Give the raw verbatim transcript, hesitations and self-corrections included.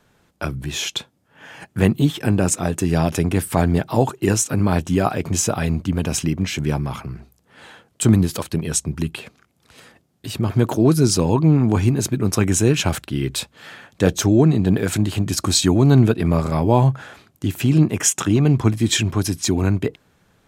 Erwischt. Wenn ich an das alte Jahr denke, fallen mir auch erst einmal die Ereignisse ein, die mir das Leben schwer machen. Zumindest auf den ersten Blick. Ich mache mir große Sorgen, wohin es mit unserer Gesellschaft geht. Der Ton in den öffentlichen Diskussionen wird immer rauer, die vielen extremen politischen Positionen beenden.